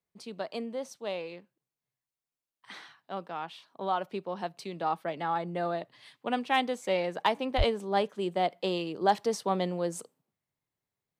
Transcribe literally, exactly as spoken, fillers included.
too, but in this way, oh gosh, a lot of people have tuned off right now. I know it. What I'm trying to say is I think that it is likely that a leftist woman was